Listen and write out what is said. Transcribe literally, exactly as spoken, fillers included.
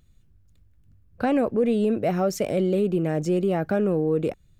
Kano ɓuri yimɓe Hausa en leydi Najeriya. Kano wodi